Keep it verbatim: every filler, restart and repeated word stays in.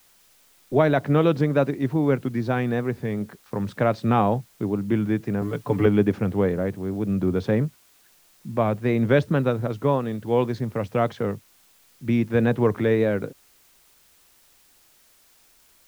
while acknowledging that if we were to design everything from scratch now, we will build it in a completely different way, right? We wouldn't do the same. But the investment that has gone into all this infrastructure, be it the network layer,